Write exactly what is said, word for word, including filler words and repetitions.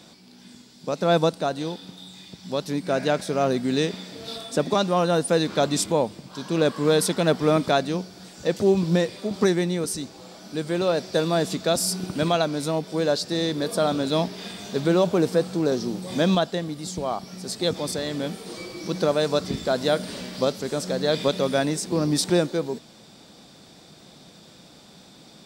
Votre travail, votre cardio, votre rythme cardiaque sera régulé. C'est pourquoi on demande aux gens de faire du cardio-sport, surtout les problèmes, ceux qui ont des problèmes cardio. Et pour, pour prévenir aussi, le vélo est tellement efficace, même à la maison, vous pouvez l'acheter, mettre ça à la maison. Le vélo, on peut le faire tous les jours, même matin, midi, soir. C'est ce qui est conseillé même pour travailler votre rythme cardiaque, votre fréquence cardiaque, votre organisme, pour muscler un peu vos...